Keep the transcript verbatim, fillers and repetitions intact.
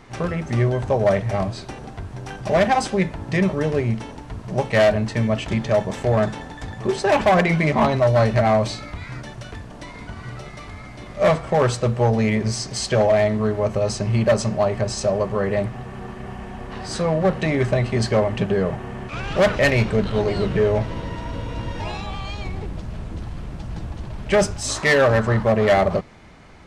Pretty view of the lighthouse. A lighthouse we didn't really look at in too much detail before. Who's that hiding behind the lighthouse? Of course the bully is still angry with us and he doesn't like us celebrating. So what do you think he's going to do? What any good bully would do? Just scare everybody out of the